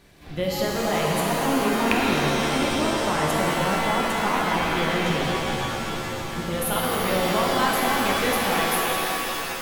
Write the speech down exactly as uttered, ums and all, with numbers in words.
This Chevrolet has a only one owner, and it qualifies for the Northbox buyback guarantee. This automobile won't last long at this price.